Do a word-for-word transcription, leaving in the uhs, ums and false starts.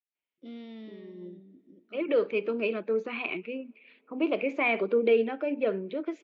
Ừm, Ừm. nếu được thì tôi nghĩ là tôi sẽ hẹn cái không biết là cái xe của tôi đi nó có dừng trước cái